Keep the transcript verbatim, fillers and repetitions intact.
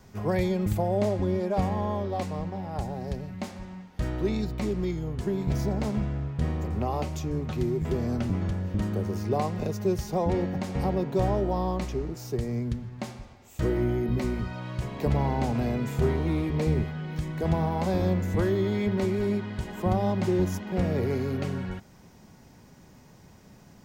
praying for with all of my might. Please give me a reason not to give in, 'cause as long as there's hope, I will go on to sing. Free me, come on and free me, come on and free me from this pain.